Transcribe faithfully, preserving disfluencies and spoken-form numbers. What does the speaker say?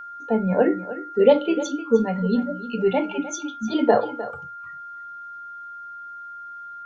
espagnol, de l'Atlético Madrid et de l'Athletic Bilbao.